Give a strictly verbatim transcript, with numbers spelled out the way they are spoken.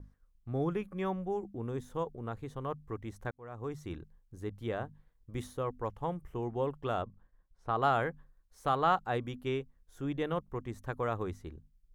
মৌলিক নিয়মবোৰ ঊনৈছশ ঊনাশী চনত প্ৰতিষ্ঠা কৰা হৈছিল যেতিয়া বিশ্বৰ প্ৰথম floorball club, Salaar ছালা I B কে ছুইডেনত প্ৰতিষ্ঠা কৰা হৈছিল।